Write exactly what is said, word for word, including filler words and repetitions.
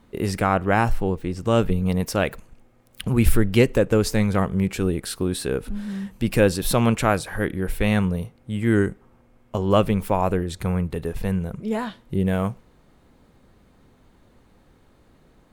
is God wrathful, if he's loving? And it's like, we forget that those things aren't mutually exclusive. Mm-hmm. Because if someone tries to hurt your family, you're a loving father is going to defend them. Yeah. You know?